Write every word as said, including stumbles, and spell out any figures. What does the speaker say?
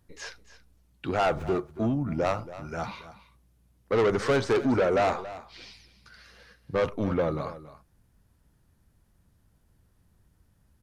to have the ooh la la. By the way, the French say ooh la la, not ooh la la.